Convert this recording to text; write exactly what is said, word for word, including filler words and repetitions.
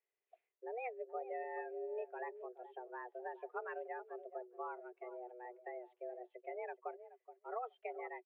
Na nézzük, hogy uh, mik a legfontosabb változások. Ha már ugye azt mondtuk, hogy barna kenyér meg teljes kivelésű kenyér, akkor a rossz kenyerek